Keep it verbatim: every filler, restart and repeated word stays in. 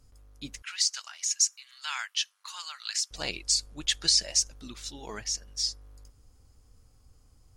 It crystallizes in large, colorless plates which possess a blue fluorescence.